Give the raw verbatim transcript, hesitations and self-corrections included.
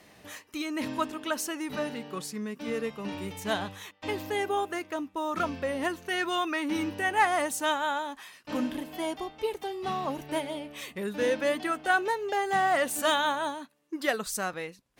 Tienes cuatro clases de ibéricos si me quiere conquistar. El cebo de campo rompe, el cebo me interesa. Con recebo pierdo el norte, el de bellota me embeleza. Ya lo sabes,